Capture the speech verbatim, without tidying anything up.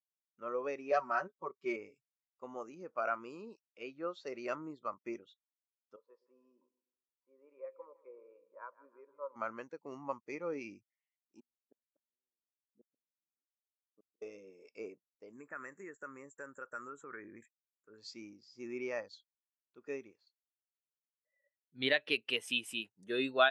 No lo vería mal porque, como dije, para mí ellos serían mis vampiros. Entonces sí, sí diría como que ya vivir normalmente con un vampiro y, y, eh, eh, técnicamente ellos también están tratando de sobrevivir. Entonces sí, sí diría eso. ¿Tú qué dirías? Mira que, que sí, sí, yo igual.